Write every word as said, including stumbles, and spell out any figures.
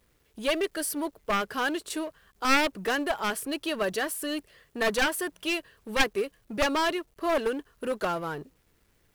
ییٚمہِ قٕسمُک پاخانہٕ چھُ آب گنٛدٕ آسنہٕ کہِ وجہہ سۭتۍ نجاست کہِ وتہِ بٮ۪مارِ پھٔہلُن رُکاوان۔